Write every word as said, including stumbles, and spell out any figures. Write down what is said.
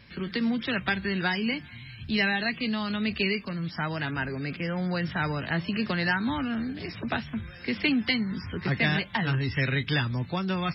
Disfruté mucho la parte del baile y la verdad que no no me quedé con un sabor amargo, me quedó un buen sabor. Así que con el amor, eso pasa, que sea intenso, que Acá sea real. Nos dice reclamo, ¿cuándo vas